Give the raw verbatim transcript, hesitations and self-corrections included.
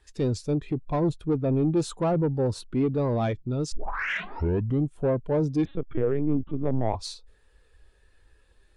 instant he pounced with an indescribable speed and lightness, hood and forepaws disappearing into the moss.